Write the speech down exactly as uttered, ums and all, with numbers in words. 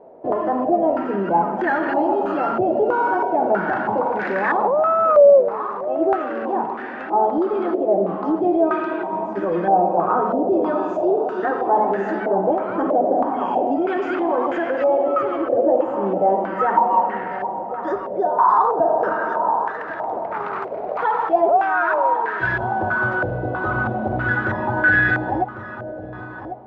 어떤 생각이 듭니다. 자, 고잉이 씨한테 뜨거운 박수 한번 부탁드릴게요. 네, 이번에는요, 어, 이대령이라는 이대령 씨가 올라와서, 아, 이대령 씨라고 말하기는 좀 그런데, 이대령 씨를 모셔서 노래를 청해드리도록 하겠습니다. 자, 뜨거운 박수! 함께!